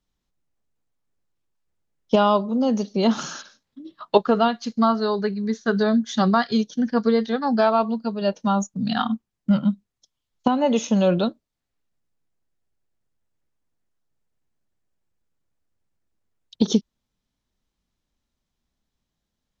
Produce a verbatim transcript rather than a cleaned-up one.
Ya bu nedir ya? O kadar çıkmaz yolda gibi hissediyorum ki şu an. Ben ilkini kabul ediyorum ama galiba bunu kabul etmezdim ya. Hı hı. Sen ne düşünürdün? İki.